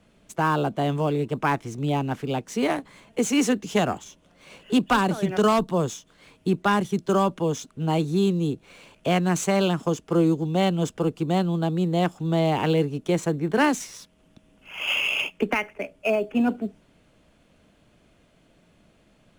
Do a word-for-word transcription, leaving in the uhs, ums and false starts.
στα άλλα τα εμβόλια και πάθεις μια αναφυλαξία, εσύ είσαι ο τυχερός. Υπάρχει τρόπος, υπάρχει τρόπος να γίνει ένας έλεγχος προηγουμένως προκειμένου να μην έχουμε αλλεργικές αντιδράσεις? Κοιτάξτε, εκείνο που